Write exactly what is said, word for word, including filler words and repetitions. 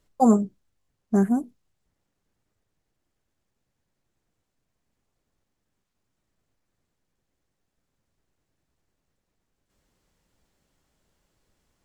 ¿Cómo? Ajá.